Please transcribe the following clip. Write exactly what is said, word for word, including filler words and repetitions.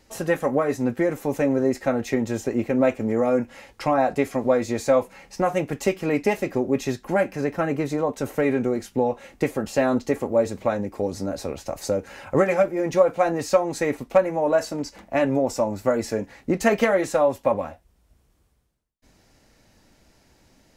Lots of different ways, and the beautiful thing with these kind of tunes is that you can make them your own, try out different ways yourself. It's nothing particularly difficult, which is great because it kind of gives you lots of freedom to explore different sounds, different ways of playing the chords and that sort of stuff. So I really hope you enjoy playing this song. See you for plenty more lessons and more songs very soon. You take care of yourselves. Bye bye.